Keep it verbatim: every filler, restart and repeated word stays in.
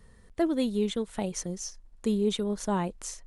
There were the usual faces, the usual sights,